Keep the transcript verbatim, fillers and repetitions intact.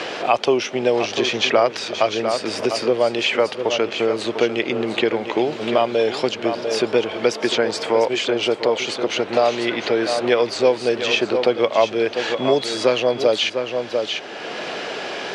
A to już minęło już dziesięć lat, a więc zdecydowanie świat poszedł w zupełnie innym kierunku. Mamy choćby cyberbezpieczeństwo. Myślę, że to wszystko przed nami i to jest nieodzowne dzisiaj do tego, aby móc zarządzać